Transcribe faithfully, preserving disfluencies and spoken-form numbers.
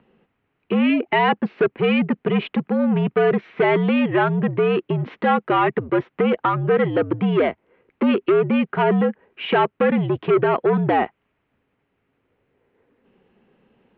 एह् ऐप सफेद पृष्ठभूमि पर सैल्ले रंग दे इंस्टाकार्ट बस्ते आंगर लभदी ऐ ते एह्दे ख'ल्ल शापर लिखे दा होंदा ऐ।